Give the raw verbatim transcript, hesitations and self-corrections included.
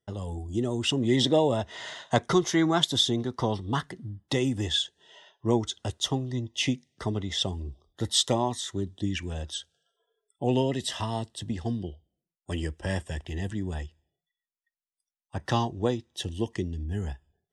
Hello. You know, some years ago, uh, a country and western singer called Mac Davis wrote a tongue-in-cheek comedy song that starts with these words. Oh Lord, it's hard to be humble when you're perfect in every way. I can't wait to look in the mirror